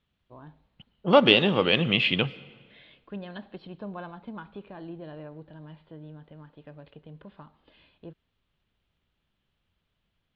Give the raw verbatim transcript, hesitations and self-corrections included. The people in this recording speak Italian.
eh. Va bene, va bene, mi fido. Quindi è una specie di tombola matematica, l'idea l'aveva avuta la maestra di matematica qualche tempo fa. E